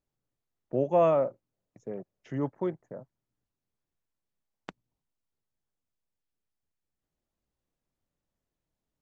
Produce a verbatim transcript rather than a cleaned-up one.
뭐가 이제 주요 포인트야?